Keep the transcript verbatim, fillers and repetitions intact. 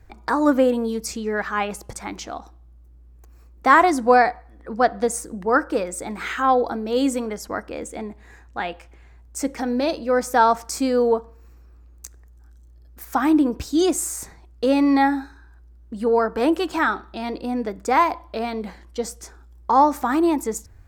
elevating you to your highest potential. That is where what this work is and how amazing this work is. And like to commit yourself to finding peace in your bank account and in the debt and just all finances.